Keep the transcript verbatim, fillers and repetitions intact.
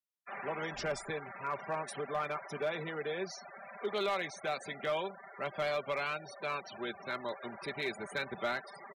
A lot of interest in how France would line up today. Here it is. Hugo Lloris starts in goal. Rafael Varane starts with Samuel Umtiti as the centre-backs.